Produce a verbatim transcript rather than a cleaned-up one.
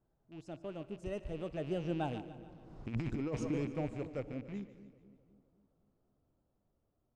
où saint Paul, dans toutes ses lettres, évoque la Vierge Marie. Il dit que lorsque les temps furent accomplis,